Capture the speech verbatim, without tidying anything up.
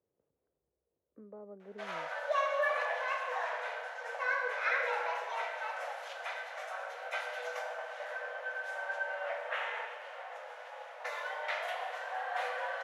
Баба Гренни.